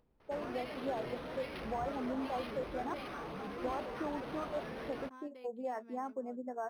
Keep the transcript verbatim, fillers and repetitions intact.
wall hanging type होती है ना, बहुत क्यूट क्यूट छोटी सी वो भी आती है, आप उन्हें भी लगा